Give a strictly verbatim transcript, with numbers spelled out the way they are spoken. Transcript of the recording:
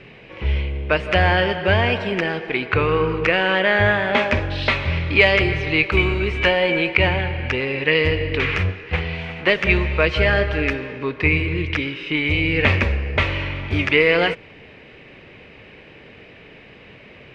Поставят байки на прикол в гараж, я извлеку из тайника беретту, допью початую бутыль кефира и бело...